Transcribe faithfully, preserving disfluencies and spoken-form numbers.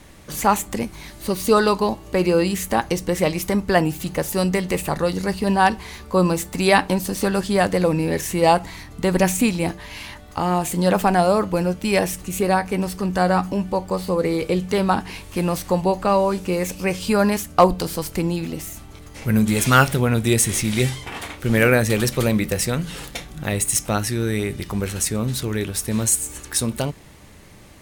Sastre, sociólogo, periodista, especialista en planificación del desarrollo regional, con maestría en sociología de la Universidad de Brasilia. Uh, señor afanador, buenos días. Quisiera que nos contara un poco sobre el tema que nos convoca hoy, que es regiones autosostenibles. Buenos días, Marta. Buenos días, Cecilia. Primero agradecerles por la invitación a este espacio de, de conversación sobre los temas que son tan